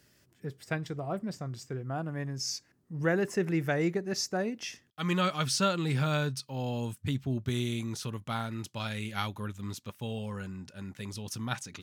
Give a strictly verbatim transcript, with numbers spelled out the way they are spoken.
it's potential that I've misunderstood it, man. I mean, it's relatively vague at this stage. I mean, I, I've certainly heard of people being sort of banned by algorithms before and, and things automatically